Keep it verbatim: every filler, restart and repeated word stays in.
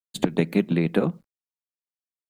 a decade later.